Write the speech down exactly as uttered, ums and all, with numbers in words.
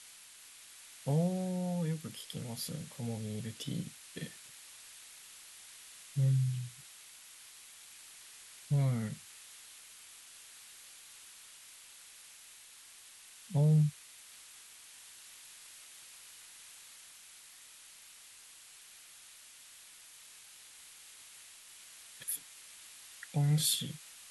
ああ、よく聞きますね。カモミールティーって。うん。はい。あ、安心。